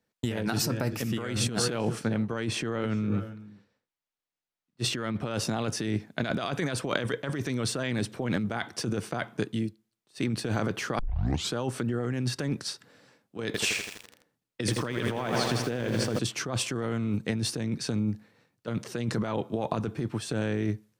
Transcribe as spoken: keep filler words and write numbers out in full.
Yeah, and that's a big thing. Embrace yourself and embrace your own, just your own personality. And I, I think that's what every, everything you're saying is pointing back to the fact that you seem to have a trust in yourself and your own instincts, which is great advice just there. Just like, just trust your own instincts and don't think about what other people say.